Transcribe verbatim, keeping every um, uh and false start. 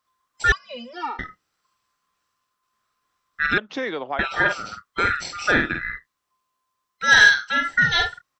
均匀啊。那这个的话，